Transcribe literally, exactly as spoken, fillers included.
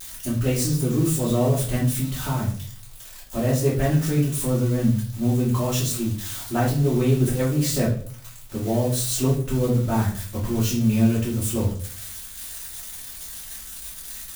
In places, the roof was all of ten feet high. But as they penetrated further in, moving cautiously, lighting the way with every step, the walls sloped toward the back, approaching nearer to the floor.